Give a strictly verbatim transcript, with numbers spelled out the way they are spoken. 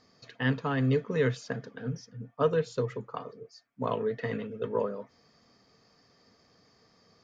Anti-nuclear sentiments and other social causes while retaining the royal.